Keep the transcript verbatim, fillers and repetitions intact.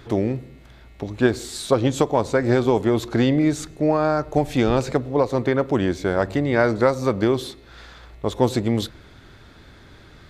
Um, porque a gente só consegue resolver os crimes com a confiança que a população tem na polícia. Aqui em Linhares, graças a Deus, nós conseguimos